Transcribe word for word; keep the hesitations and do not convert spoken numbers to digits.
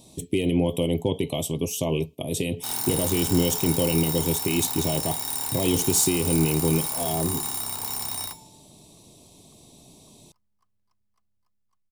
pienimuotoinen kotikasvatus sallittaisiin, joka siis myöskin todennäköisesti iskisi aika rajusti siihen niin kuin, ää,